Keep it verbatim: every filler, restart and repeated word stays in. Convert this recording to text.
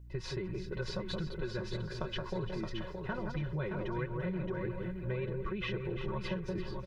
'Tis seems that a substance possessing such qualities cannot be weighed or in any way made appreciable to our senses.